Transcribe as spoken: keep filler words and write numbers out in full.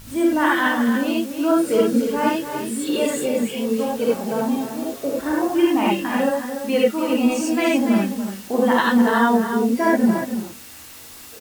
जेब्ला आं बे क्लोजेटनिफ्राय G S S नि रकेट खालामनायखौ अख्राङाव बिरनाय आरो बेखौ एगेन्सटजों नायदोंमोन अब्ला आं रावखौनो गारदोंमोन।